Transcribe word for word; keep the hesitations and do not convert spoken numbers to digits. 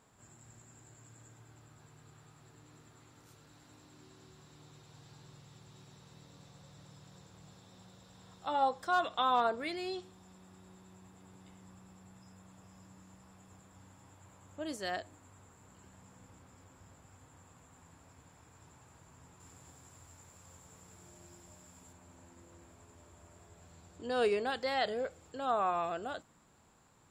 Oh, come on, really? What is that? No, you're not dead. No, not